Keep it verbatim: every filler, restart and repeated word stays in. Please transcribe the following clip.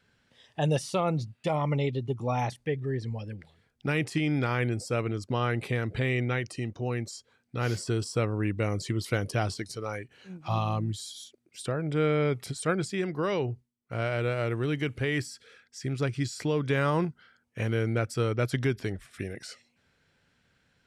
And the Suns dominated the glass. Big reason why they won. nineteen, nine, and seven is mine. Campaign, nineteen points, nine assists, seven rebounds. He was fantastic tonight. Mm-hmm. Um, starting to, to starting to see him grow at a, at a really good pace. Seems like he's slowed down, and then that's a that's a good thing for Phoenix.